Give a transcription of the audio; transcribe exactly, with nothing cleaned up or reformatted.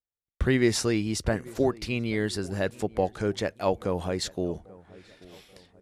Previously, he spent fourteen years as the head football coach at Elko High School.